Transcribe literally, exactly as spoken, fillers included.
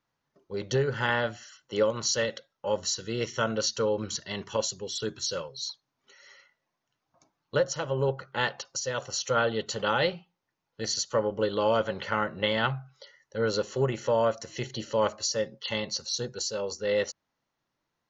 We do have the onset of severe thunderstorms and possible supercells. Let's have a look at South Australia today. This is probably live and current now. There is a forty-five to fifty-five percent chance of supercells there.